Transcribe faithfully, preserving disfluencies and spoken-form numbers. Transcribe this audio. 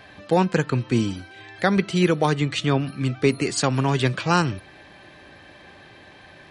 ពនព្រះគម្ពីរកម្មវិធីរបស់យើងខ្ញុំមានបេតិសមណោះយ៉ាងខ្លាំង